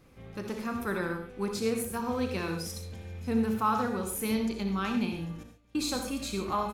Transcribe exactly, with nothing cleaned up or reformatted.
But the Comforter, which is the Holy Ghost, whom the Father will send in my name, he shall teach you all